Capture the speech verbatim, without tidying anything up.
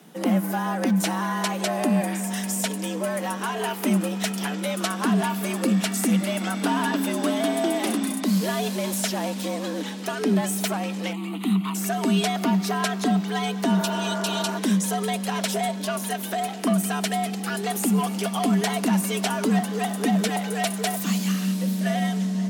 Never retire. See the world a holla for we. Tell them a holla for we. See them a ball for we. Lightning striking, thunder's frightening. So we ever charge up like a Viking. So make a tread, just a fake, bust a bed. And them smoke you out like a cigarette. Red, red, red, red, red. Fire, the flame.